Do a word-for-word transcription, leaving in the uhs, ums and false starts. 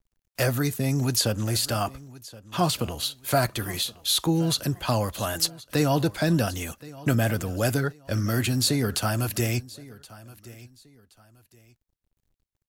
everything would suddenly stop. Hospitals, factories, schools, and power plants, they all depend on you, no matter the weather, emergency, or time of day.